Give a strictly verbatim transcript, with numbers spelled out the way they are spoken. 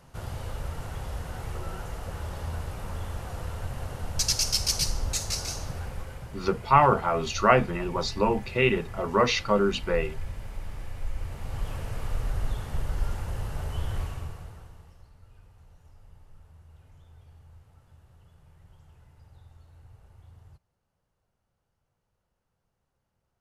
The powerhouse driving it was located at Rushcutters Bay.